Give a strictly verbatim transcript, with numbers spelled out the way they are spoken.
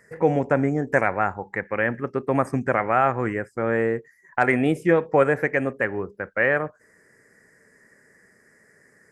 Como también el trabajo, que por ejemplo tú tomas un trabajo y eso es, al inicio puede ser que no te guste, pero